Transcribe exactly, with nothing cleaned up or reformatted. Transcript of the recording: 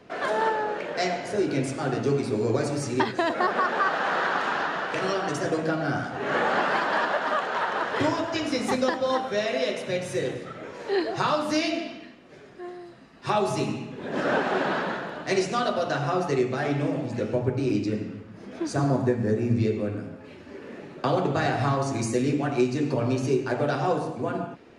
Eh, so you can smile, the joke is over. Why so serious? Next time don't come now. Two things in Singapore very expensive. Housing, housing. And it's not about the house that you buy, no, it's the property agent. Some of them very weird one. I want to buy a house recently, one agent called me, say, I got a house, you want